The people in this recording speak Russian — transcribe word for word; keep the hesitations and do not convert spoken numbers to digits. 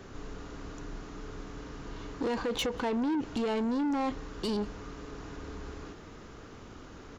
Я хочу камиль и амина и